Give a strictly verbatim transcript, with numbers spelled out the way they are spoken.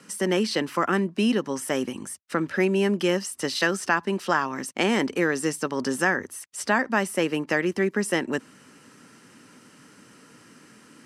Destination for unbeatable savings, from premium gifts to show-stopping flowers and irresistible desserts. Start by saving thirty-three percent with